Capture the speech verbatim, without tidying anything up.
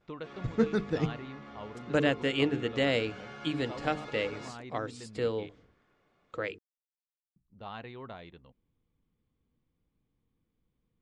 But at the end of the day, even tough days are still great.